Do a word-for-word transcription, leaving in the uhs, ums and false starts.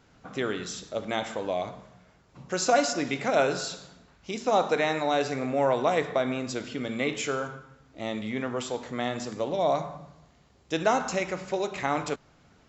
theories of natural law, precisely because he thought that analyzing the moral life by means of human nature and universal commands of the law did not take a full account of